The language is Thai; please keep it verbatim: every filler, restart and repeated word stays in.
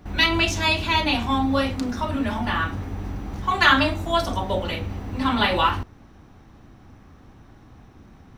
แม่งไม่ใช่แค่ในห้องเว้ยมึงเข้าไปดูในห้องน้ำห้องน้ำแม่งโคตรสกปรกเลยมึงทำอะไรวะ